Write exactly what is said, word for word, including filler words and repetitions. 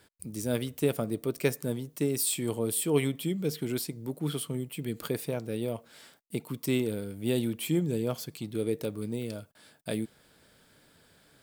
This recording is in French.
des invités, enfin des podcasts d'invités sur, euh, sur YouTube, parce que je sais que beaucoup sont sur YouTube et préfèrent d'ailleurs écouter euh, via YouTube. D'ailleurs, ceux qui doivent être abonnés à, à YouTube.